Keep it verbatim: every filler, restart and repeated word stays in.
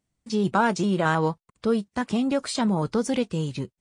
ジーバージーラーをといった権力者も訪れている。